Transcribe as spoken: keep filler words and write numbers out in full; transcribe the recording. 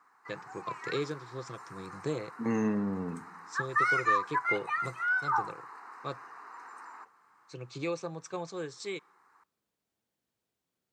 みたいなところがあって、エージェント通さなくてもいいので、うん、そういうところで結構、ま、なんて言うんだろう、ま、その企業さんも使うもそうですし、